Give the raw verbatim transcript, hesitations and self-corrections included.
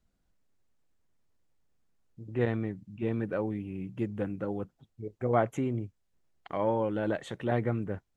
جامد جامد قوي جدا دوت. جوعتيني. اه لا لا، شكلها جامدة.